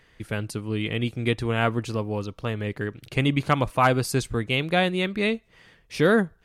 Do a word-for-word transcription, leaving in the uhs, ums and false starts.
defensively, and he can get to an average level as a playmaker. Can he become a five assist per game guy in the N B A? Sure.